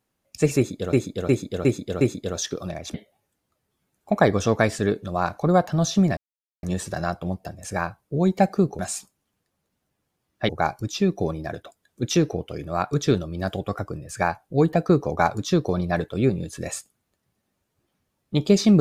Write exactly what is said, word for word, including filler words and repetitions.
ぜひぜひよろ、ぜひよろ、ぜひよろ、ぜひよろ、ぜひよろしくお願いします。今回ご紹介するのは、これは楽しみなニュースだなと思ったんですが、大分空港です。はい。が宇宙港になると。宇宙港というのは宇宙の港と書くんですが、大分空港が宇宙港になるというニュースです。日経新聞